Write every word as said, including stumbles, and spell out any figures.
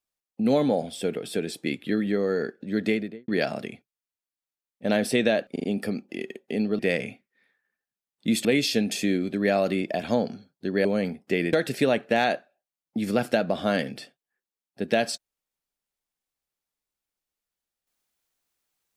normal, so to, so to speak, your your your day-to-day reality. And I say that in in day, in relation to the reality at home, the reality day to day. Start to feel like that you've left that behind, that that's